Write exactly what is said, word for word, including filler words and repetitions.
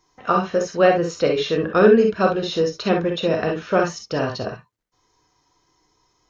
Office weather station only publishes temperature and frost data.